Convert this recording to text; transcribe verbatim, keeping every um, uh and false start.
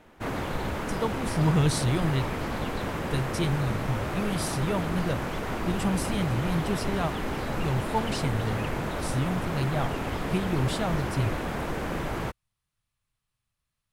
这都不符合使用的的建议哦。因为使用那个临床试验里面就是要有风险的人使用这个药，可以有效的减